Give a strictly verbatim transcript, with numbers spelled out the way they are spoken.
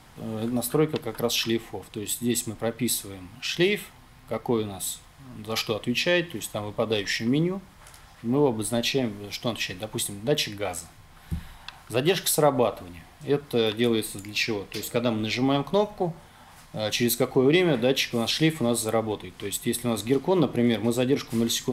настройка как раз шлейфов. То есть здесь мы прописываем шлейф, какой у нас за что отвечает, то есть там выпадающее меню. Мы его обозначаем, что он отвечает, допустим, датчик газа. Задержка срабатывания. Это делается для чего? То есть когда мы нажимаем кнопку, через какое время датчик у нас шлейф у нас заработает. То есть если у нас гиркон, например, мы задержку ноль секунд